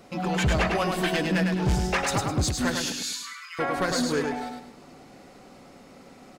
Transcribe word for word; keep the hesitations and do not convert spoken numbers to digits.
Got one for your necklace. Time is precious. Go press with